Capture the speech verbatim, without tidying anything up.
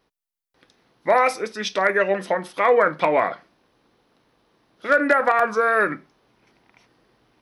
Was ist die Steigerung von Frauenpower? Rinderwahnsinn!